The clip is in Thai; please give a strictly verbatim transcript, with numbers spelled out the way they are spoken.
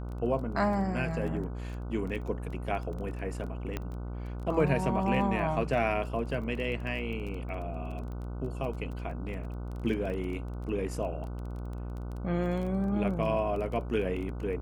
เพราะว่ามันน่าจะอยู่อยู่ในกฎกติกาของมวยไทยสมัครเล่นถ้ามวยไทยสมัครเล่นเนี่ยเขาจะเขาจะไม่ได้ให้ผู้เข้าแข่งขันเนี่ยเปลือยเปลือยศอกแล้วก็แล้วก็เปลือยเปลือย